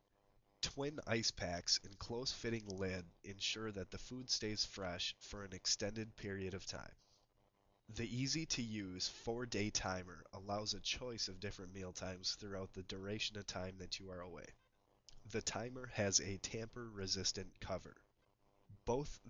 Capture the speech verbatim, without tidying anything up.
Twin ice packs and close-fitting lid ensure that the food stays fresh for an extended period of time. The easy-to-use four-day timer allows a choice of different meal times throughout the duration of time that you are away. The timer has a tamper-resistant cover. Both